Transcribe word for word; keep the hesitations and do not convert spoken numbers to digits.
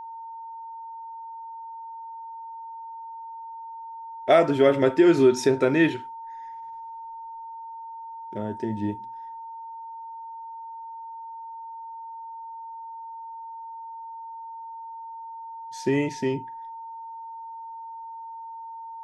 Ah, do Jorge Mateus, o de sertanejo? Ah, entendi. Sim, sim.